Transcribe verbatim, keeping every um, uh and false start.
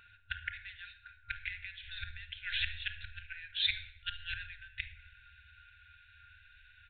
En primer lloc, perquè aquests fragments no s'aixequen de reacció en la realitat.